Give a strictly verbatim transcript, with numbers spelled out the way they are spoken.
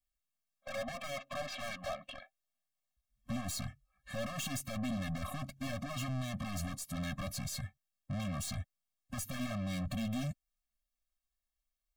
Работая в Промсвязьбанке. Плюсы. Хороший стабильный доход и отлаженные производственные процессы. Минусы. Постоянные интриги